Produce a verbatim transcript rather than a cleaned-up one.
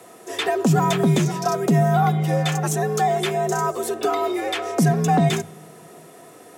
Them try me, every day okay. I say me and I was a dog. Say me.